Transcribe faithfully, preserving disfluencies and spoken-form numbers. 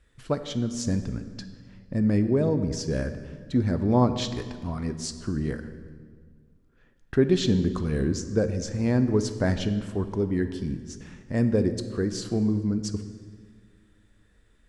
reflection of sentiment, and may well be said to have launched it on its career. Tradition declares that his hand was fashioned for clavier keys, and that its graceful movements of